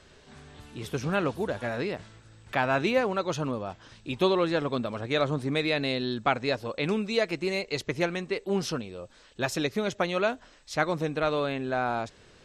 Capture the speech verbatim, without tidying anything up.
Y esto es una locura cada día. Cada día una cosa nueva. Y todos los días lo contamos, aquí a las once y media en el Partidazo. En un día que tiene especialmente un sonido. La selección española se ha concentrado en las